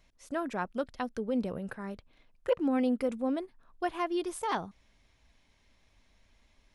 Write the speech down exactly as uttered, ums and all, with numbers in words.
Snowdrop looked out the window and cried, "Good morning, good woman. What have you to sell?"